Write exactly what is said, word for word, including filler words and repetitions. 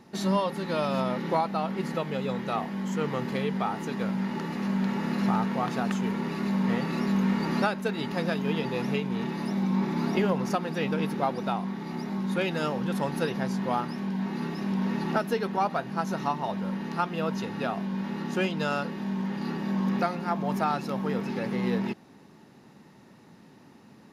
这时候这个刮刀一直都没有用到，所以我们可以把这个把它刮下去。哎，那这里看一下有一点点黑泥，因为我们上面这里都一直刮不到，所以呢，我们就从这里开始刮。那这个刮板它是好好的，它没有剪掉，所以呢，当它摩擦的时候会有这个黑黑的地方。